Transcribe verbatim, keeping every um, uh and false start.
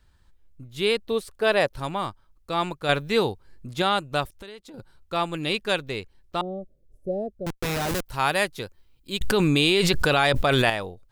जे तुस घरै थमां कम्म करदे ओ जां दफतरै च कम्म नेईं करदे, तां सैह्-कम्मै आह्‌ले थाह्‌रै च इक मेज कराए पर लैओ।